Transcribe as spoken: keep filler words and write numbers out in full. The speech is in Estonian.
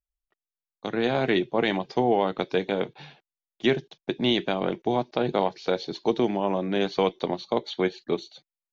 Karjääri parimat hooaega tegev Kirt niipea veel puhata ei kavatse, sest kodumaal on ees ootamas kaks võistlust.